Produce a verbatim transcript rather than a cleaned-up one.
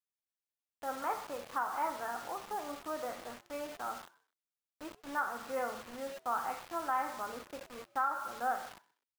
The message, however, also included the phrase of "this is not a drill" used for actual live ballistic missiles alerts.